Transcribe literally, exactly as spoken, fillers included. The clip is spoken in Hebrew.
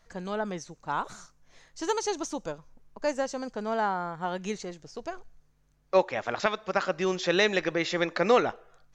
קנולה מזוכח, שזה מה שיש בסופר. אוקיי, זה השמן קנולה הרגיל שיש בסופר. אוקיי, אבל עכשיו את פותחת דיון שלם לגבי שמן קנולה.